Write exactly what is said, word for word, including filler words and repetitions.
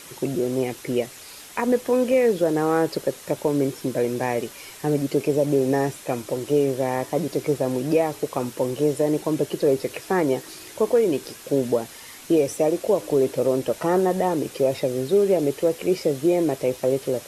kujionea pia. Amepongezwa na watu katika comments mbalimbali. Amejitokeza Billnass kampongeza, akajitokeza Mwijaku kampongeza, ni kwamba kitu alichokifanya kwa kweli ni kikubwa. Yes, alikuwa kule Toronto, Canada, amekiwasha vizuri, ametuwakilisha vyema taifa letu la